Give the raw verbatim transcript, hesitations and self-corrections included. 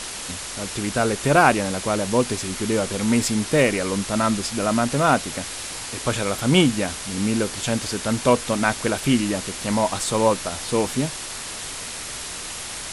l'attività letteraria, nella quale a volte si richiudeva per mesi interi allontanandosi dalla matematica, e poi c'era la famiglia. Nel milleottocentosettantotto nacque la figlia, che chiamò a sua volta Sofia,